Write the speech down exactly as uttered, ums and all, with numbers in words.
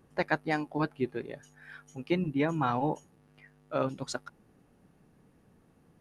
tekad yang kuat gitu ya. Mungkin dia mau uh, untuk sek-